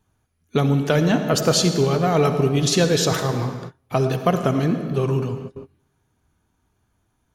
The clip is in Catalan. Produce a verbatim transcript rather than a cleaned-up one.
La muntanya està situada a la província de Sajama, al departament d'Oruro.